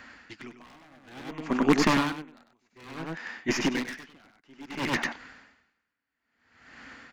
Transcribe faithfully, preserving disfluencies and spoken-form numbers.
Die globale Erwärmung von Ozeanen und Atmosphäre ist die menschliche Aktivität.